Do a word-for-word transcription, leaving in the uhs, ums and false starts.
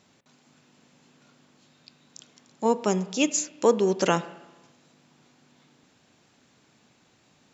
опен кидс под утро